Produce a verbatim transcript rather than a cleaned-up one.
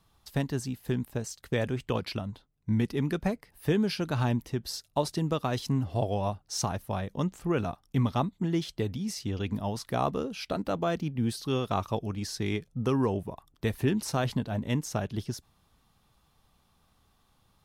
Fantasy-Filmfest quer durch Deutschland. Mit im Gepäck filmische Geheimtipps aus den Bereichen Horror, Sci-Fi und Thriller. Im Rampenlicht der diesjährigen Ausgabe stand dabei die düstere Rache-Odyssee The Rover. Der Film zeichnet ein endzeitliches